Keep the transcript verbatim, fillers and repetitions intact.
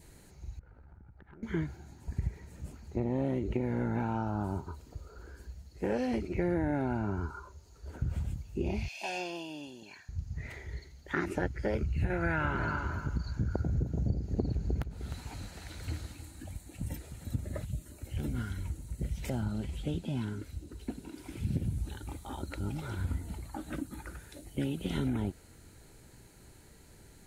Come on. Good girl. Good girl. Yay. That's a good girl. Come on. Let's go. Let's lay down. Oh, come on. Lay down, my